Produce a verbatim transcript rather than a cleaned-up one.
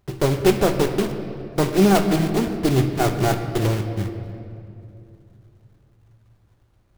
Computer versucht, von innerhalb um uns Unstimmigkeit nachzulenken.